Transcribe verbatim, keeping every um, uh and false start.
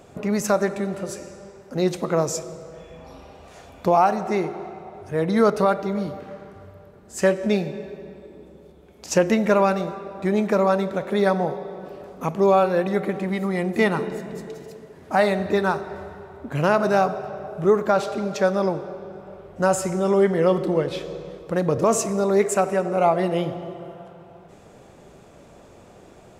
TV સાથે tune થશે અને એ જ પકડાશે. તો આ રીતે રેડિયો અથવા ટીવી સેટની સેટિંગ કરવાની, ટ્યુનિંગ કરવાની પ્રક્રિયામાં આપણું આ રેડિયો કે ટીવીનું એન્ટેના, આ એન્ટેના ઘણા બધા બ્રોડકાસ્ટિંગ ચેનલોના સિગ્નલો એ મેળવતું હોય છે, પણ એ બધા સિગ્નલો એકસાથે અંદર આવે નહીં.